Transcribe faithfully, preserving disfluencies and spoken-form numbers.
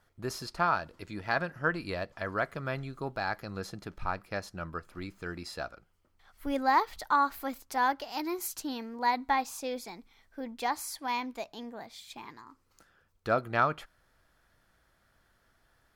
This is Todd. If you haven't heard it yet, I recommend you go back and listen to podcast number three thirty-seven. We left off with Doug and his team led by Susan, who just swam the English Channel. Doug now... T-